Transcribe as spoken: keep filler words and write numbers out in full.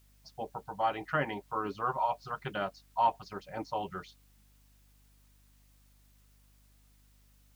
for providing training for reserve officer cadets, officers, and soldiers.